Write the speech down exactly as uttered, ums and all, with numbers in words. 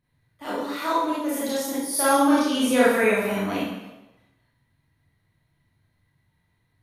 that will help make this adjustment so much easier for your family.